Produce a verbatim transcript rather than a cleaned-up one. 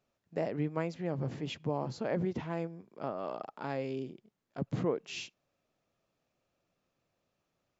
that reminds me of a fishball. So every time uh I approach